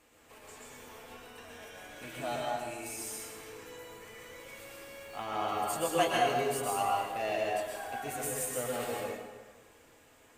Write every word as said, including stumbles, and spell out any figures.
Because uh, it's not like I didn't start, but it is a sisterhood.